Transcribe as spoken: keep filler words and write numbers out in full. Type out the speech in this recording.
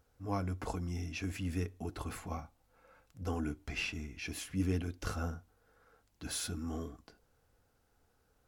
Moi le premier, je vivais autrefois dans le péché, je suivais le train de ce monde.